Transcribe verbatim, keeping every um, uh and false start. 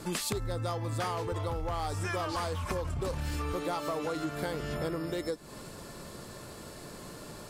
some shit cause I was already gon' ride. You got life fucked up, forgot about where you came. And them niggas